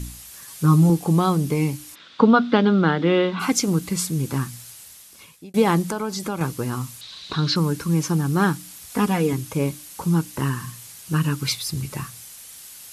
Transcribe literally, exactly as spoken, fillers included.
너무 고마운데 고맙다는 말을 하지 못했습니다. 입이 안 떨어지더라고요. 방송을 통해서나마 딸아이한테 고맙다 말하고 싶습니다.